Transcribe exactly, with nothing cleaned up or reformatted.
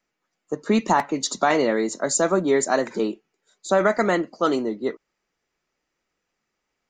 The pre-packaged binaries are several years out of date, so I recommend cloning their git.